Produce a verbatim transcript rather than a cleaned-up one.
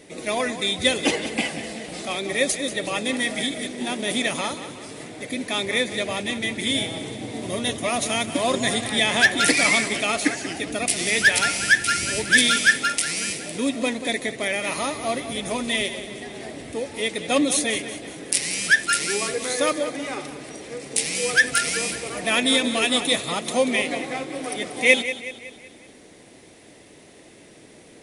Petrol diesel Congress के ज़माने में भी इतना नहीं रहा, लेकिन कांग्रेस ज़माने में भी उन्होंने थोड़ा सा गौर नहीं किया है कि इसका हम विकास की तरफ ले जाए। वो भी लूज बन करके पड़ा रहा और इन्होंने तो एकदम से सब अडानी अंबानी के हाथों में ये तेल